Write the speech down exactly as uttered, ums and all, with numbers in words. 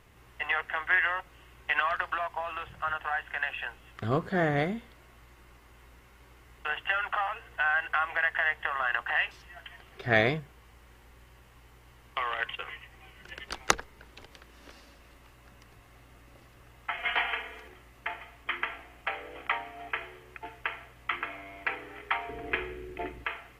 in your computer in order to block all those unauthorized connections. Okay. So stay on call, and I'm going to connect your line, okay? Okay. All right, sir.